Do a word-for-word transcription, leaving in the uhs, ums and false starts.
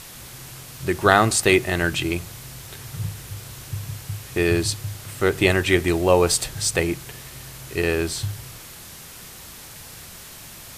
the ground state energy is, for the energy of the lowest state is